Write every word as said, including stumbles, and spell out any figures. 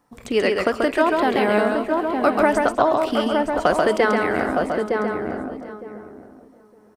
To either click the drop-down arrow or press the Alt key plus the down arrow.